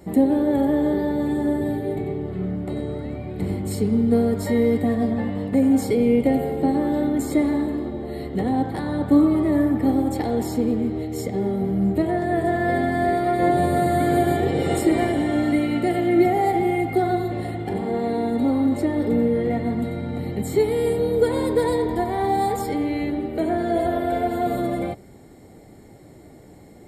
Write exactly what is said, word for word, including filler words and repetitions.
的心都知道旅行的方向，哪怕不能够朝夕相伴。这里的月光把梦照亮，请温暖吧心房。